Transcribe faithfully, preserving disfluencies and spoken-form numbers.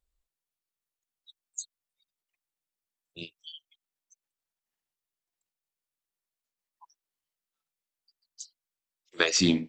Sì. Beh, sì.